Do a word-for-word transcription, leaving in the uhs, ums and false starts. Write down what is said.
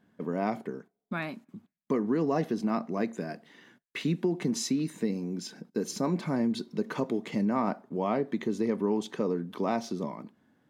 ever after. Right. But real life is not like that. People can see things that sometimes the couple cannot. Why? Because they have rose-colored glasses on.